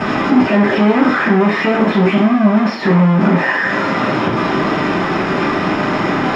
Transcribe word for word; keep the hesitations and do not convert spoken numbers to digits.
En calcaire, le fer divin selon